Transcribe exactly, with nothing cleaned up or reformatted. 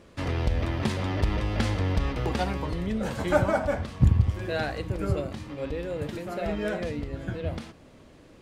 Votaron por mí mismo, sí, ¿no? O sea, esto que son golero, defensa, medio y delantero.